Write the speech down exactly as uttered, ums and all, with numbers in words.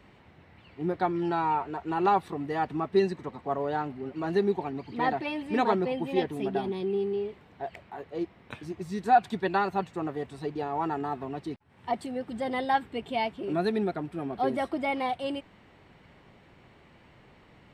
Umekam na, na na love from the heart, mapenzi kutoka kwa roho yangu. Manze mimi kwa nimekupenda. Mimi nakuwa nimekukufia tu madam. Na nini? Sisi tukipendana sasa tutaona vile tusaidia one another, unacheki. Ati umekuja na love peke yake. Manze mimi nimekam tu na mapenzi. Hujakuja na any